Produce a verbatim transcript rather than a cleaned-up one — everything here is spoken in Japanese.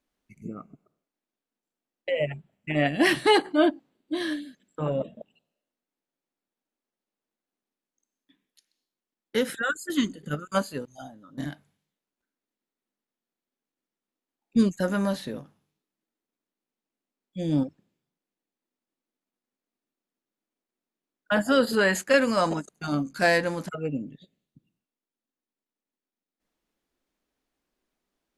ですよ。ええ、ええ。そう。え、フランス人って食べますよね、ああいうのね。うん、食べますよ。うん。あ、そうそう、エスカルゴはもちろん、カエルも食べるんです。